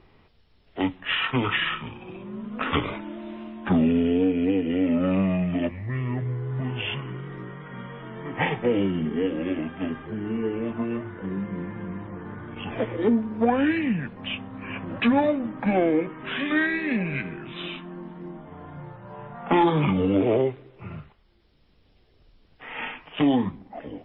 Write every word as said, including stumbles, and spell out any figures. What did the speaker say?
Attrition captor la mimosina. Oh, the water goes. Oh, wait! Don't go, please! I love you. Thank you.